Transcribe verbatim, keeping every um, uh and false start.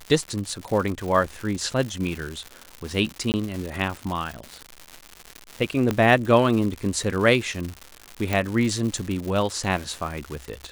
Distance, according to our three sledge meters, was eighteen and a half miles. Taking the bad going into consideration, we had reason to be well satisfied with it.